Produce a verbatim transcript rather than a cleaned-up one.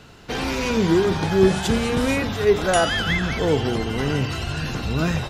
หยุดหยุดชีวิตไอ้สัตว์โอ้โหเว้ย